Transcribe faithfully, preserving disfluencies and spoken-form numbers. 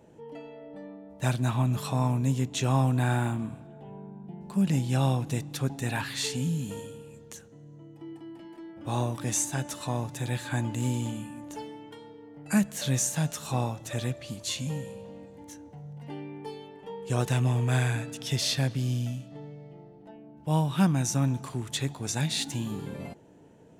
در نهان خانه جانم گل یاد تو درخشید، باغ صد خاطره خندید، عطر صد خاطره پیچید. یادم آمد که شبی با هم از آن کوچه گذشتیم،